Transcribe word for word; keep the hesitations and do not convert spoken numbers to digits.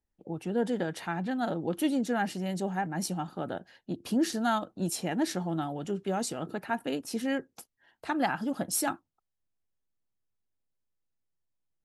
我觉得这个茶真的，我最近这段时间就还蛮喜欢喝的。以平时呢，以前的时候呢，我就比较喜欢喝咖啡。其实他们俩就很像。